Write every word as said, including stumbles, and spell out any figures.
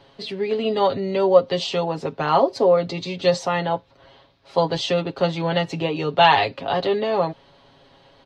really not know what the show was about, or did you just sign up for the show because you wanted to get your bag? I don't know.